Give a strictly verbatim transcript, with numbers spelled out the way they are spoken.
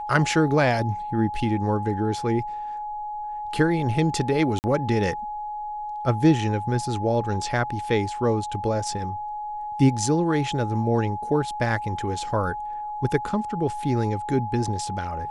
I'm sure glad, he repeated more vigorously. Carrying him today was what did it. A vision of Missus Waldron's happy face rose to bless him. The exhilaration of the morning coursed back into his heart, with a comfortable feeling of good business about it.